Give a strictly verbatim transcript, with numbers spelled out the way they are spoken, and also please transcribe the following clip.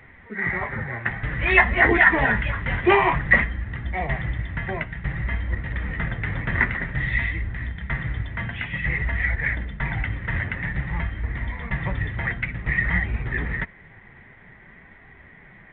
What are you talking about? Yeah, yeah, yeah, yeah, yeah. Fuck! Oh, fuck. Shit. Shit. I got... Fuck this white people. I ain't doing it.